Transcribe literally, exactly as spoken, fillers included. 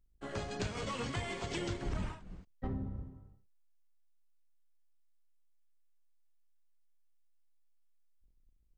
Never gonna make you cry.